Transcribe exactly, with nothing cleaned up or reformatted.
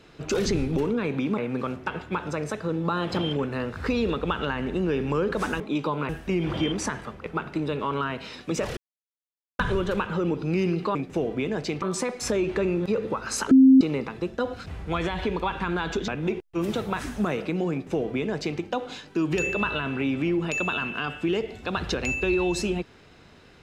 Chuỗi trình bốn ngày bí mật này mình còn tặng các bạn danh sách hơn ba trăm nguồn hàng. Khi mà các bạn là những người mới, các bạn đăng e-com này, tìm kiếm sản phẩm để các bạn kinh doanh online, mình sẽ tặng luôn cho các bạn hơn một nghìn con phổ biến ở trên concept xây kênh hiệu quả sẵn trên nền tảng TikTok. Ngoài ra khi mà các bạn tham gia chuỗi trình định hướng cho các bạn bảy cái mô hình phổ biến ở trên TikTok, từ việc các bạn làm review hay các bạn làm affiliate, các bạn trở thành ca o xê hay